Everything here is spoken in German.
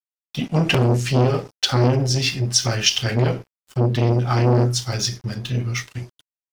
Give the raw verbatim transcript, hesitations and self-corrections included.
Die unteren vier teilen sich in zwei Stränge, von denen einer zwei Segmente überspringt.